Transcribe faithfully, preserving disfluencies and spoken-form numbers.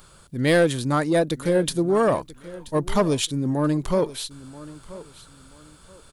The marriage was not yet declared to the world or published in the Morning Post.